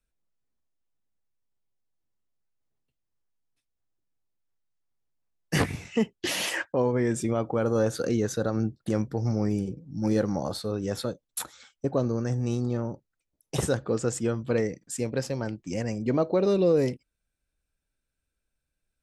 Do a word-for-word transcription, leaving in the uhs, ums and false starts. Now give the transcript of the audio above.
Obvio, sí me acuerdo de eso. Y eso eran tiempos muy, muy hermosos. Y eso, que cuando uno es niño, esas cosas siempre, siempre se mantienen. Yo me acuerdo lo de,